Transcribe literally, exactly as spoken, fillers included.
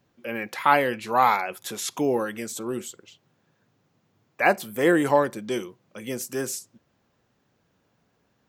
an entire drive to score against the Roosters. That's very hard to do against this